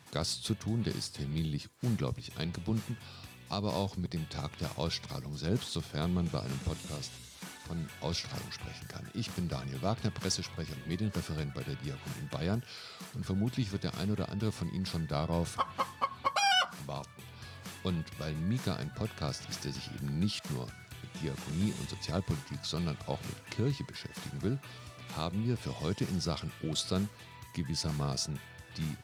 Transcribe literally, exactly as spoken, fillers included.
Gast zu tun, der ist terminlich unglaublich eingebunden, aber auch mit dem Tag der Ausstrahlung selbst, sofern man bei einem Podcast von Ausstrahlung sprechen kann. Ich bin Daniel Wagner, Pressesprecher und Medienreferent bei der Diakon in Bayern und vermutlich wird der ein oder andere von Ihnen schon darauf warten. Und weil Mika ein Podcast ist, der sich eben nicht nur mit Diakonie und Sozialpolitik, sondern auch mit Kirche beschäftigen will, haben wir für heute in Sachen Ostern gewissermaßen die